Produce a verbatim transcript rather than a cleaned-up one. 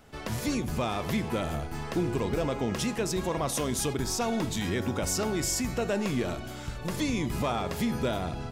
Viva a Vida! Um programa com dicas e informações sobre saúde, educação e cidadania. Viva a Vida!